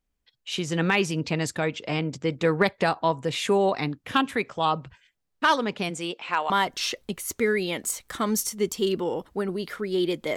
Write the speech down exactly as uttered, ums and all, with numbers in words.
She's an amazing tennis coach and the director of the Shore and Country Club. Carla Mackenzie, how much experience comes to the table when we created this.